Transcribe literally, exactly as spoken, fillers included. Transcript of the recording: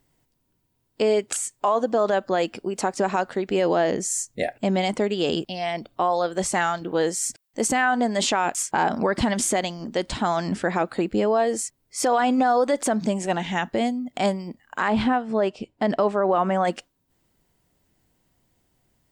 It's all the buildup, like we talked about how creepy it was yeah. in minute thirty-eight, and all of the sound was, the sound and the shots uh, were kind of setting the tone for how creepy it was. So I know that something's going to happen, and I have like an overwhelming, like,